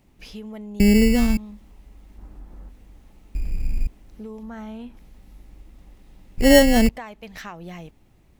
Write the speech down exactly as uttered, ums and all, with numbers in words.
พิมพ์วันนี้หรือยังรู้ไหมเรื่องนั้นกลายเป็นข่าวใหญ่